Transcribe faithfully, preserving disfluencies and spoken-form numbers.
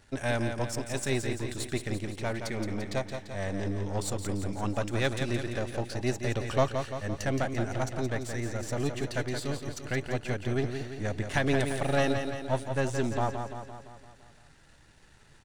Um, about some essays able to speak and give clarity on the matter, and then we'll also bring them on. But we have to leave it there, folks. It is eight o'clock, and Temba in Rustenburg says, I salute you, Thabiso. It's great what you are doing. You are becoming a friend of the Zimbabwe.